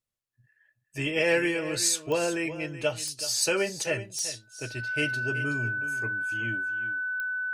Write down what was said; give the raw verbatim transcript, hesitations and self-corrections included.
The area was swirling in dust so intense that it hid the moon from view.